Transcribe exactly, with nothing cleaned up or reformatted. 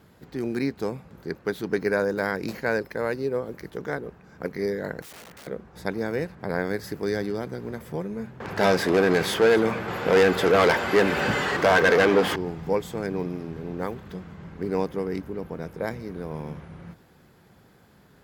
Escuché un grito, después supe que era de la hija del caballero al que chocaron, al que salí a ver, para ver si podía ayudar de alguna forma. Estaba el señor en el suelo, le habían chocado las piernas, estaba cargando sus bolsos en un, en un auto, vino otro vehículo por atrás y lo...